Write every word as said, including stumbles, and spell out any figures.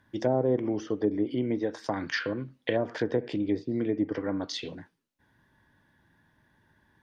evitare l'uso delle immediate function e altre tecniche simili di programmazione.